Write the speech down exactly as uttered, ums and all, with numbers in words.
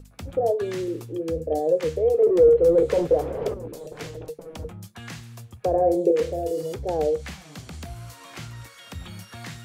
y, y entrar a los hoteles y de hecho él compra para vender, para abrir mercados.